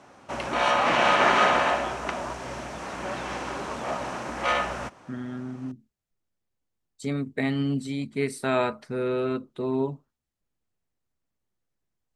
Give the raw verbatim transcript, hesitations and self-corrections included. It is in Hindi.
हम्म, चिंपैंजी के साथ तो